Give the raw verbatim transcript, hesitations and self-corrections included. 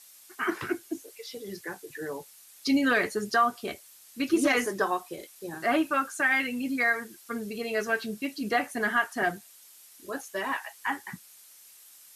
Like, I should have just got the drill. Ginny Lawrence says doll kit. Vicky yes, says, a doll kit, yeah. Hey folks, sorry I didn't get here from the beginning. I was watching fifty Ducks in a Hot Tub. What's that? I,